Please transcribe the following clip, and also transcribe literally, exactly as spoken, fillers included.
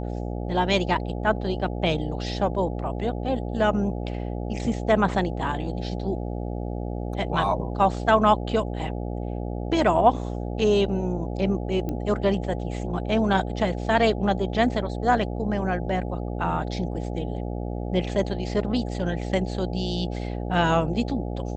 dell'America, e tanto di cappello, chapeau proprio, è la, il sistema sanitario. Dici tu, eh, wow. ma costa un occhio, eh. però è, è, è, è organizzatissimo. È una, cioè, stare una degenza in ospedale è come un albergo a, a cinque stelle, nel senso di servizio, nel senso di, uh, di tutto.